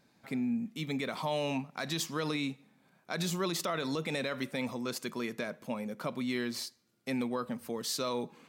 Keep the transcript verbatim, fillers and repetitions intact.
I can even get a home. I just really, I just really started looking at everything holistically at that point, a couple years in the working force. So